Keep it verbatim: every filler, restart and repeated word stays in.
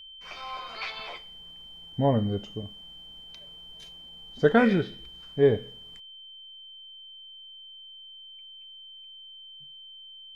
Molim, dečko. Šta kažeš? E.